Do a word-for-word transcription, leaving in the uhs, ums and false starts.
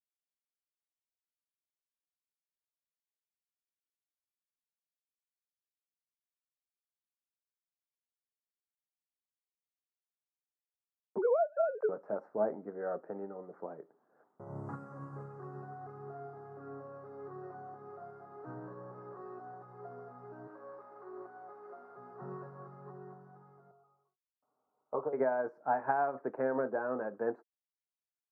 A test flight and give your opinion on the flight. Okay guys, I have the camera down at bench